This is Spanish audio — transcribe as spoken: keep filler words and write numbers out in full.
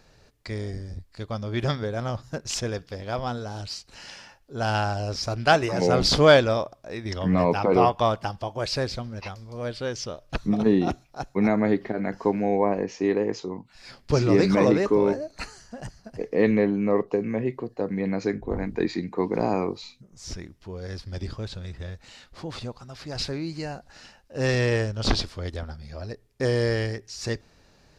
que, que cuando vino en verano se le pegaban las, las sandalias al Oh, suelo. Y digo, hombre, no, pero tampoco, tampoco es eso, hombre, tampoco es eso. mi- una mexicana, ¿cómo va a decir eso? Pues lo Si en dijo, lo dijo, ¿eh? México, en el norte de México también hacen cuarenta y cinco grados. Sí, pues me dijo eso, me dice, uff, yo cuando fui a Sevilla, eh, no sé si fue ella una amiga, ¿vale? Eh, se